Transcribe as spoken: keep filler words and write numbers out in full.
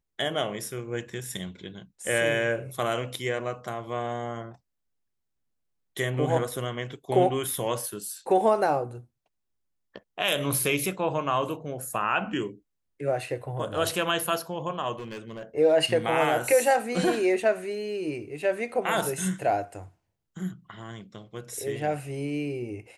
É, não, isso vai ter sempre, né? Sim. É, falaram que ela tava tendo Com, um Ro- relacionamento com um com, dos sócios. com Ronaldo. É, não sei se é com o Ronaldo ou com o Fábio. Eu acho que é com Eu acho Ronaldo. que é mais fácil com o Ronaldo mesmo, né? Eu acho que é com Ronaldo. Porque eu já Mas. vi, eu já vi, eu já vi como os Ah, dois se tratam. ah, então pode Eu já ser. vi.